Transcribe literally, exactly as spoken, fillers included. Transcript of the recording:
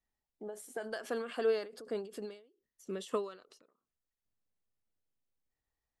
بس صدق فيلم حلو، يا ريته كان جه في دماغي، بس مش هو لا بصراحة.